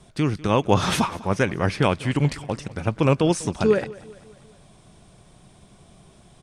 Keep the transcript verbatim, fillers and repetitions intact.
就是德国和法国在里边是要居中调停的，他不能都私喷。对。